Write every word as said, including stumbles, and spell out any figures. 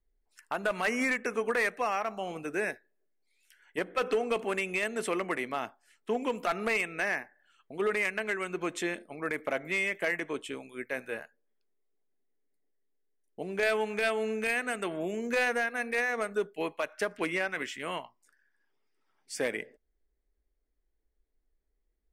அந்த மையிருட்டுக்கு கூட எப்ப ஆரம்பம் வந்தது? எப்ப தூங்க போனீங்கன்னு சொல்ல முடியுமா? தூங்கும் தன்மை என்ன? உங்களுடைய எண்ணங்கள் வந்து போச்சு, உங்களுடைய பிரஜையே கழடி போச்சு உங்ககிட்ட. இந்த உங்க உங்க உங்கன்னு அந்த உங்க தானங்க வந்து பச்சை பொய்யான விஷயம். சரி,